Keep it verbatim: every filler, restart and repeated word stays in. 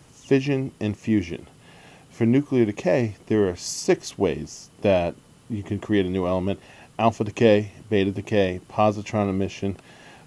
fission and fusion. For nuclear decay, there are six ways that you can create a new element: alpha decay, beta decay, positron emission,